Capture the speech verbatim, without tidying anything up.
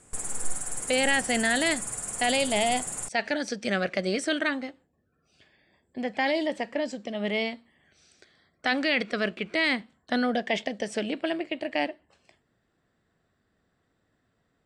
பேராசைனால் தலையில் சக்கரம் சுற்றினவர் கதையை சொல்கிறாங்க. அந்த தலையில் சக்கரம் சுற்றினவர் தங்கம் எடுத்தவர்கிட்ட தன்னோட கஷ்டத்தை சொல்லி புலம்பிக்கிட்டு இருக்கார்.